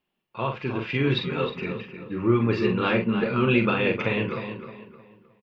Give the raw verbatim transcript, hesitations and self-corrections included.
After the fuse melted, the room was enlightened only by a candle.